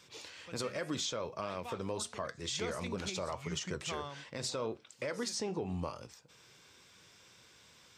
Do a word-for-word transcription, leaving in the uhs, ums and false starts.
And so every show, uh, for the most part this year, I'm going to start off with a scripture. And so every single month,